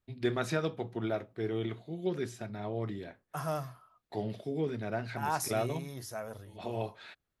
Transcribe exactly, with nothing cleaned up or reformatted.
demasiado popular, pero el jugo de zanahoria Ajá. con jugo de naranja Ah, mezclado, sí, sabe oh, rico.